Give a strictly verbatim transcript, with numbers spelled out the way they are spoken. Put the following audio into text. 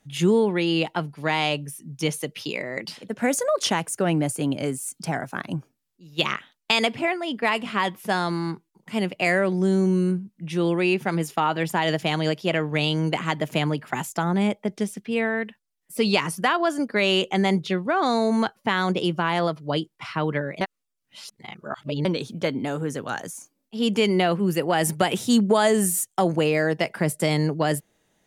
jewelry of Greg's disappeared. The personal checks going missing is terrifying. Yeah. And apparently Greg had some kind of heirloom jewelry from his father's side of the family. Like he had a ring that had the family crest on it that disappeared. So yeah, so that wasn't great. And then Jerome found a vial of white powder. And he didn't know whose it was. He didn't know whose it was, but he was aware that Kristen was